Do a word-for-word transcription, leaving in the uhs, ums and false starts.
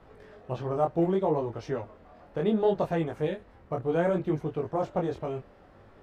la seguretat pública o l'educació. Tenim molta feina a fer per poder garantir un futur pròsper i esperançador